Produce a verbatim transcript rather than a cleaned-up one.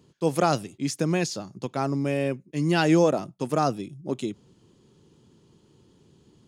το βράδυ. Είστε μέσα. Το κάνουμε εννιά η ώρα το βράδυ. Οκ. Okay.